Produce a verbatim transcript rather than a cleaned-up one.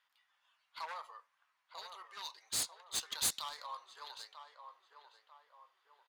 However, older buildings, such as Tai'an Building,